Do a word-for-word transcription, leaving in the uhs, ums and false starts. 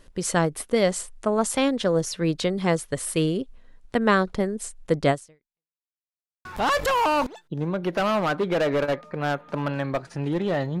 Besides this, the Los Angeles region has the sea, the mountains, the desert. Kacau! Ini mah kita mah mati gara-gara kena temen nembak sendiri anjing.